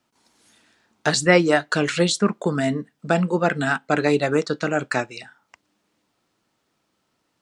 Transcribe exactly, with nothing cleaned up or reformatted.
Es deia que els reis d'Orcomen van governar per gairebé tota l'Arcàdia.